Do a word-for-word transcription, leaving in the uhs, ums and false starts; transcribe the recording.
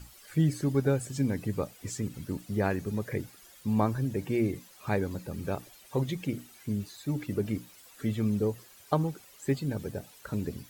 ꯐꯤ ꯁꯨꯕꯗ ꯁꯤꯖꯤꯟꯅꯈꯤꯕ ꯏꯁꯤꯡ ꯑꯗꯨ ꯌꯥꯔꯤꯕꯃꯈꯩ ꯃꯥꯡꯍꯟꯗꯒꯦ ꯍꯥꯏꯕ ꯃꯇꯝꯗ ꯍꯧꯖꯤꯛꯀꯤ ꯐꯤ ꯁꯨꯈꯤꯕꯒꯤ ꯐꯤꯖꯨꯝꯗꯣ ꯑꯃꯨꯛ ꯁꯤꯖꯤꯟꯅꯕꯗ ꯈꯪꯒꯅꯤ꯫